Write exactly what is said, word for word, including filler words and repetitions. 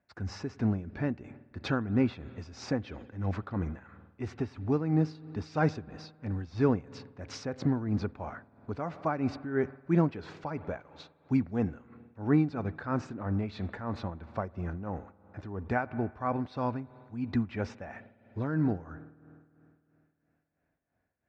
is consistently impending, determination is essential in overcoming them. It's this willingness, decisiveness, and resilience that sets Marines apart. With our fighting spirit, we don't just fight battles, we win them. Marines are the constant our nation counts on to fight the unknown, and through adaptable problem solving, we do just that. Learn more